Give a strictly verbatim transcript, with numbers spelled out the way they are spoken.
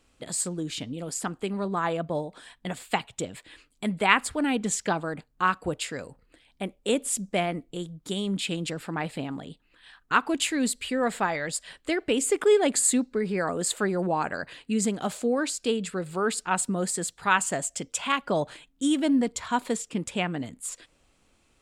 a solution, you know, something reliable and effective. And that's when I discovered AquaTrue. And it's been a game changer for my family. AquaTrue's purifiers, they're basically like superheroes for your water, using a four-stage reverse osmosis process to tackle even the toughest contaminants.